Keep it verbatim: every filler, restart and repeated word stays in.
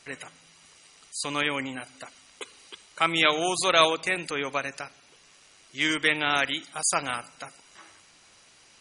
れた。そのようになった。神は大空を天と呼ばれた。夕べがあり、朝があった。